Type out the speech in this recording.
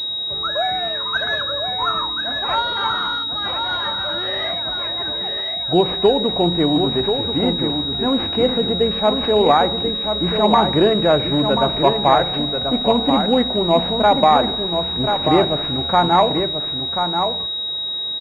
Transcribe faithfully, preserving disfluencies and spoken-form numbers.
Gostou do conteúdo desse vídeo? Não esqueça de deixar o seu like. Isso é uma grande ajuda da sua parte e contribui com o nosso trabalho. Inscreva-se no canal.